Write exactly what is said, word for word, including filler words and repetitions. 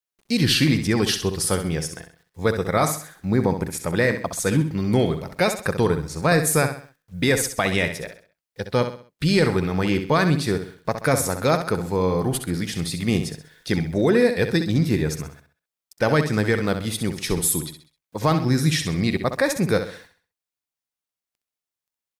и решили делать что-то совместное. В этот раз мы вам представляем абсолютно новый подкаст, который называется «Без понятия». Это первый на моей памяти подкаст-загадка в русскоязычном сегменте. Тем более это интересно. Давайте, наверное, объясню, в чем суть. В англоязычном мире подкастинга